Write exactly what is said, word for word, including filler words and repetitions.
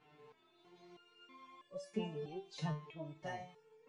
उसके लिए झट ढूंढता है।